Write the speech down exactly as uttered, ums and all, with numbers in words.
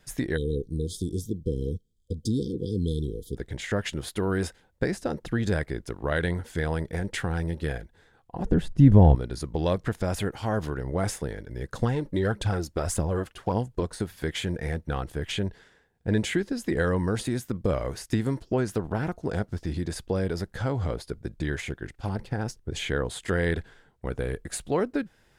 It's the arrow, mercy is the bow, a D I Y manual for the construction of stories based on three decades of writing, failing, and trying again. Author Steve Almond is a beloved professor at Harvard and Wesleyan and the acclaimed New York Times bestseller of twelve books of fiction and nonfiction. And in Truth is the Arrow, Mercy is the Bow, Steve employs the radical empathy he displayed as a co-host of the Dear Sugars podcast with Cheryl Strayed, where they explored the